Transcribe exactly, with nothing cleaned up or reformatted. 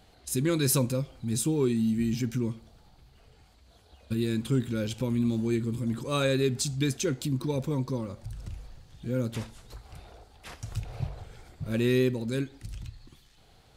C'est bien en descente, hein. Mais saut, il, je vais plus loin. Il y a un truc là, j'ai pas envie de m'embrouiller contre un micro. Ah, il y a des petites bestioles qui me courent après encore là. Viens là, toi. Allez, bordel.